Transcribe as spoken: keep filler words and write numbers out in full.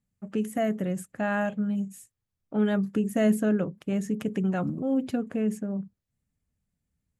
pizza de tres carnes, una pizza de solo queso y que tenga mucho queso.